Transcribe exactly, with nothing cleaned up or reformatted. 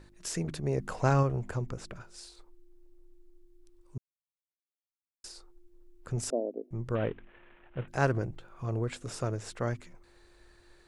It seemed to me a cloud encompassed us, consolidated and bright, an adamant on which the sun is striking.